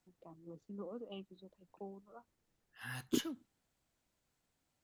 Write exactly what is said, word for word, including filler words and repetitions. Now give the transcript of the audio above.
Cả người xin lỗi tụi em, cho thầy cô nữa. À, chú.